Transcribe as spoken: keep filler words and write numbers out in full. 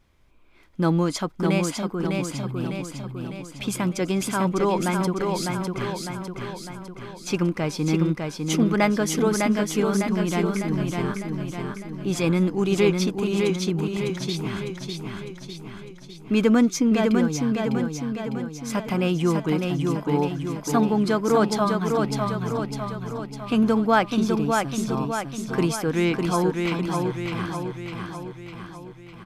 너무 접근해 살고 있는 삶에 피상적인 사업으로 만족할 수 없다. 지금까지는 충분한 것으로 생각해온 동일한 그노이라 이제는 우리를 지탱해 주지 못할 것이다. 믿음은 증가되어야 사탄의 유혹을 견디고 성공적으로 저항하고 행동과 기질에 있어서 그리스도를 더욱 닮아야 한다.